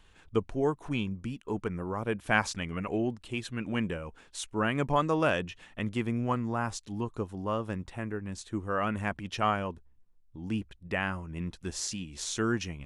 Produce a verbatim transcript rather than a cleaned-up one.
The poor queen beat open the rotted fastening of an old casement window, sprang upon the ledge, and giving one last look of love and tenderness to her unhappy child, leaped down into the sea, surging